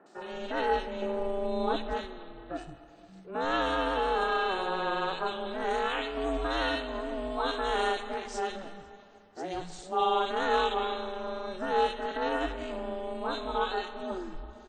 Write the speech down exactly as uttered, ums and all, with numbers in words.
ما أغنى عنه ماله وما كسب سيصلى نارا ذات لهب وامرأته